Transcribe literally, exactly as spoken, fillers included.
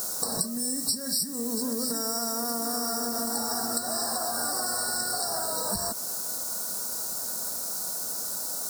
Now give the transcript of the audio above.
میکشونم